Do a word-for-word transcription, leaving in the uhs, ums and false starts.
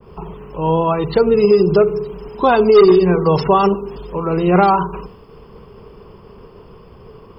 oo ay ka mid yihiin dad ku hamiyay inay dhoofaan oo dhalinyaro ah